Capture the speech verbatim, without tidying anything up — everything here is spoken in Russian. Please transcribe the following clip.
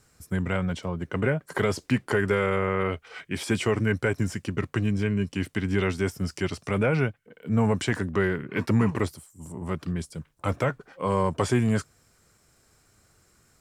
С ноября, начала декабря. Как раз пик, когда и все черные пятницы, киберпонедельники, и впереди рождественские распродажи. Ну, вообще, как бы, это мы просто в, в этом месте. А так, последние несколько